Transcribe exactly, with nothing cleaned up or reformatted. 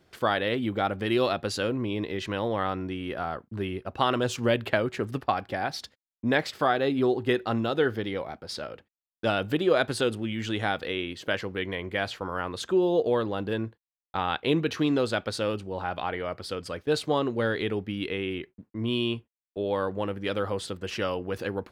Friday, you got a video episode. Me and Ishmael are on the uh, the eponymous red couch of the podcast. Next Friday, you'll get another video episode. The video episodes will usually have a special big name guest from around the school or London. Uh, in between those episodes, we'll have audio episodes like this one, where it'll be a me or one of the other hosts of the show with a report